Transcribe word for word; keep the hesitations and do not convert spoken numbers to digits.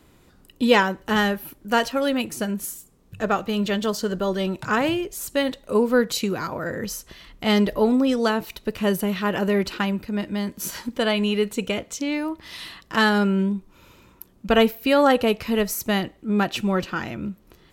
Yeah, uh, that totally makes sense about being gentle to the building. I spent over two hours and only left because I had other time commitments that I needed to get to. Um, but I feel like I could have spent much more time.